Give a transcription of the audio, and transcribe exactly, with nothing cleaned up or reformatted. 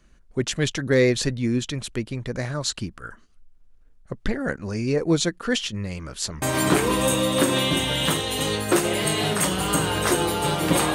which Mister Graves had used in speaking to the housekeeper. Apparently, it was a Christian name of some kind.